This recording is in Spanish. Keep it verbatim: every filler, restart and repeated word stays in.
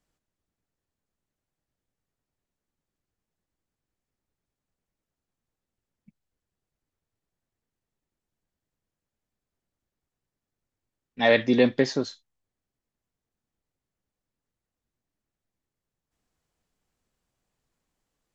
A ver, dilo en pesos.